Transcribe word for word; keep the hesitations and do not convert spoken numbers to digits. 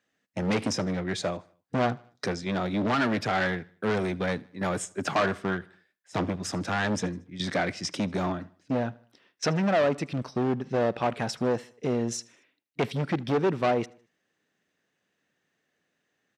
and making something of yourself. Yeah. Because, you know, you want to retire early, but, you know, it's it's harder for some people sometimes, and you just got to just keep going. Yeah. Something that I like to conclude the podcast with is, if you could give advice